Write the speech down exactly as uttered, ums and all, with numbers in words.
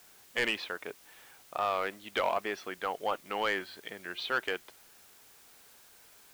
any circuit. Uh, and you don't, obviously don't want noise in your circuit.